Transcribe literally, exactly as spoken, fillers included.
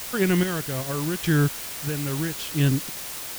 in America are richer than the rich in